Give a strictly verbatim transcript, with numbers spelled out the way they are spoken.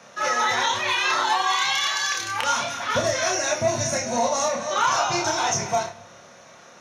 嗱，佢哋而家兩煲嘅勝負好唔好？邊種大懲罰？